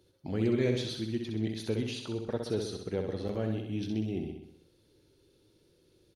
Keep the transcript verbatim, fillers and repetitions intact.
Мы являемся свидетелями исторического процесса преобразований и изменений.